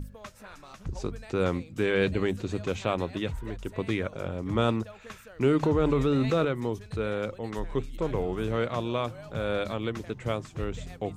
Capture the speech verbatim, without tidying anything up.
Så att, eh, det, det var inte så att jag tjänade jättemycket på det. Eh, men nu går vi ändå vidare mot eh, omgång sjutton då. Och vi har ju alla eh, Unlimited Transfers och